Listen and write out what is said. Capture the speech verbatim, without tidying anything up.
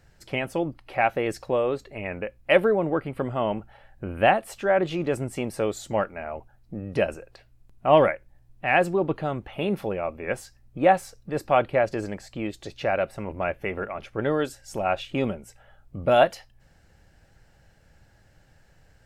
It's canceled, cafes closed, and everyone working from home. That strategy doesn't seem so smart now, does it? Alright, as will become painfully obvious, yes, this podcast is an excuse to chat up some of my favorite entrepreneurs slash humans, but